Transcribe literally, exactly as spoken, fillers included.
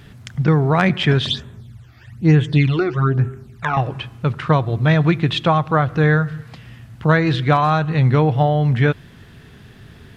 The righteous is delivered out of trouble. Man, we could stop right there, praise God, and go home just